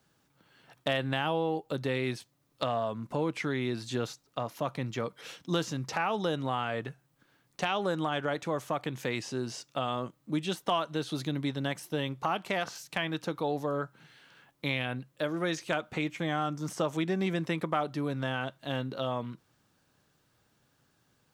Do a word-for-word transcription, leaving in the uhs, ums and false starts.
And nowadays, um, poetry is just a fucking joke. Listen, Tao Lin lied. Tao Lin lied right to our fucking faces. Uh, we just thought this was going to be the next thing. Podcasts kind of took over, and everybody's got Patreons and stuff. We didn't even think about doing that. And um,